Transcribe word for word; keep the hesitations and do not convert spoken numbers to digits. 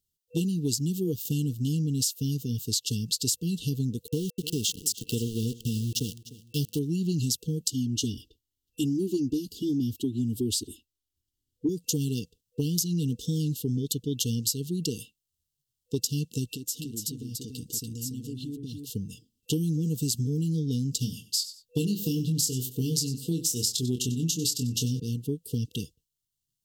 Benny was never a fan of naming his five office jobs despite having the qualifications to get a well-paying job. After leaving his part-time job and moving back home after university, work dried up, browsing and applying for multiple jobs every day. The type that gets hundreds of applicants and they never hear back from them. During one of his morning alone times, Benny found himself browsing Craigslist to which an interesting job advert cropped up.